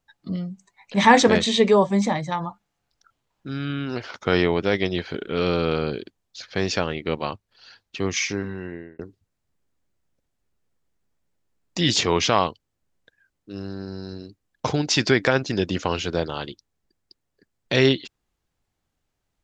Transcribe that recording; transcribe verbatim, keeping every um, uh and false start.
嗯，你还有什么哎，知识给我分享一下吗？嗯，可以，我再给你分呃分享一个吧，就是地球上，嗯，空气最干净的地方是在哪里？A